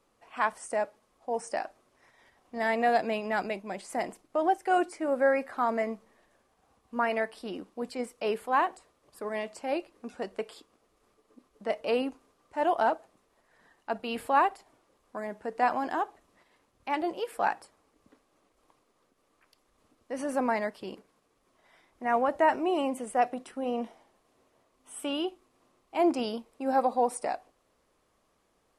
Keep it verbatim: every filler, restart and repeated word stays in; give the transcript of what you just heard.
half step, whole step. Now I know that may not make much sense, but let's go to a very common minor key, which is A flat. So we're going to take and put the key, the A pedal up, a B flat, we're going to put that one up, and an E flat. This is a minor key. Now what that means is that between C and D you have a whole step.